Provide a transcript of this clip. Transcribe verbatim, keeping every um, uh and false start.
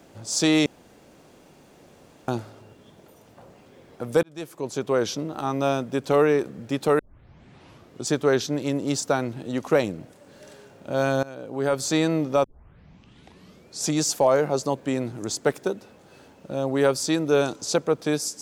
see uh, a very difficult situation and a deter deter situation in eastern Ukraine. Uh, we have seen that ceasefire has not been respected. Uh, we have seen the separatists